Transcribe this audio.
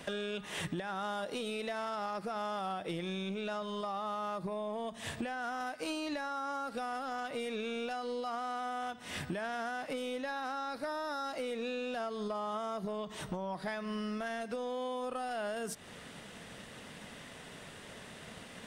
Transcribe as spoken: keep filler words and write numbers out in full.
لا إله إلا الله لا إله إلا الله لا إله إلا الله محمد رسول